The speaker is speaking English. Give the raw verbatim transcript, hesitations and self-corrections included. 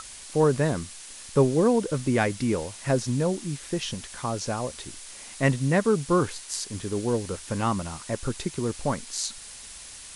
For them, the world of the ideal has no efficient causality, and never bursts into the world of phenomena at particular points.